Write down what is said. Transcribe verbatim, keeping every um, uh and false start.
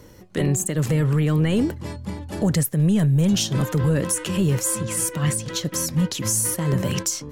instead of their real name? Or does the mere mention of the words K F C spicy chips make you salivate?